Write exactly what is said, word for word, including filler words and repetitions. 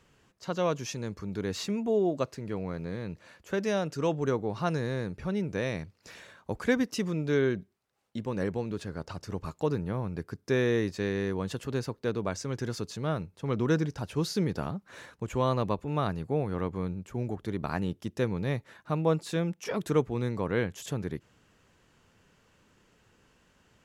찾아와 주시는 분들의 신보 같은 경우에는 최대한 들어보려고 하는 편인데 어, 크래비티 분들 이번 앨범도 제가 다 들어봤거든요. 근데 그때 이제 원샷 초대석 때도 말씀을 드렸었지만 정말 노래들이 다 좋습니다. 뭐 좋아하나봐 뿐만 아니고 여러분 좋은 곡들이 많이 있기 때문에 한 번쯤 쭉 들어보는 거를 추천드릴게요.